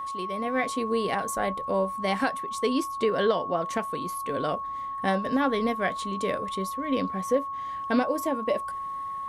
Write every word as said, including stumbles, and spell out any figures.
Actually, they never actually wee outside of their hutch, which they used to do a lot. Well, Truffle used to do a lot, um, but now they never actually do it, which is really impressive. Um, I also have a bit of